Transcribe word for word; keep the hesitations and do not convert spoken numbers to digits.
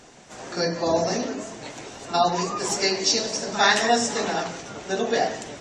Good bowling. I'll leave the state champs and finalists in a little bit.